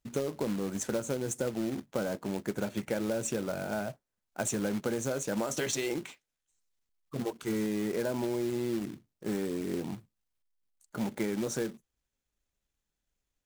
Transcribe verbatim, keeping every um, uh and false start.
todo cuando disfrazan esta Boo para como que traficarla hacia la hacia la empresa, hacia Monsters incorporated, como que era muy eh, como que no sé,